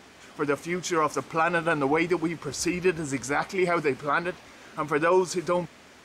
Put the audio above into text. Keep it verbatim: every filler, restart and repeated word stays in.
for the future of the planet, and the way that we proceeded is exactly how they planned it. And for those who don't